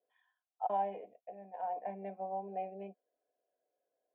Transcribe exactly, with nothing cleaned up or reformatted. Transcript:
Ay, eee, an anne babamın evine